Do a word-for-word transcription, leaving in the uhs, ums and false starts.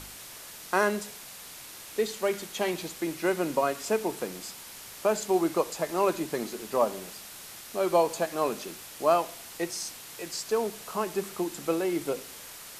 And this rate of change has been driven by several things. First of all, we've got technology things that are driving us. Mobile technology. Well, it's, it's still quite difficult to believe that